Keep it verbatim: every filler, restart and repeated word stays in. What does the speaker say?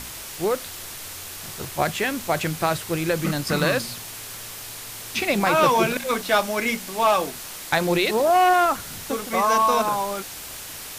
Good. Să facem, facem task-urile, bineînțeles. Cine-i mai plăcut? Aoleu, ce-a murit, wow! Ai murit? Oh! Surprinzător!